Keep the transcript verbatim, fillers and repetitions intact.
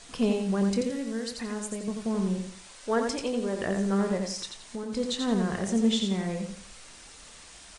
King went to diverse paths lay before me, one to England as an artist, one to China as a missionary.